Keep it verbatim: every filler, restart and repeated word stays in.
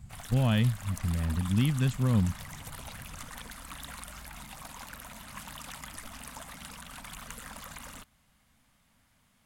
Boy, he commanded, leave this room.